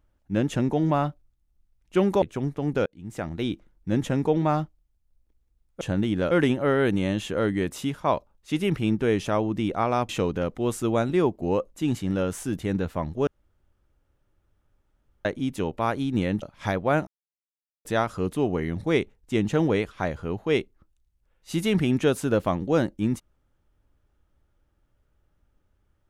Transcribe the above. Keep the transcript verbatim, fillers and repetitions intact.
能成功吗？中共中东的影响力能成功吗？成立了二零二二年十二月七号，习近平对沙烏地阿拉伯首的波斯湾六国进行了四天的访问。在一九八一年，海湾加合作委员会简称为海合会。习近平这次的访问引起